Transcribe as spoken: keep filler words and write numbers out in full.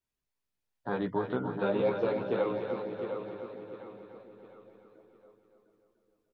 هاري بوتر ده ليه أجزاء كتير أوي.